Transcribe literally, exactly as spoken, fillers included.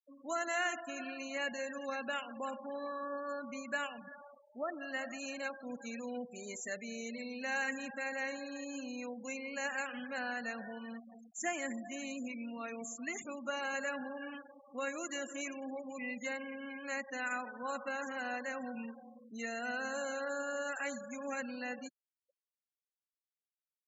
ولكن ليبلو بعضكم ببعض والذين قتلوا في سبيل الله فلن يضل أعمالهم سيهديهم ويصلح بالهم ويدخلهم الجنة عرفها لهم يا أيها الذين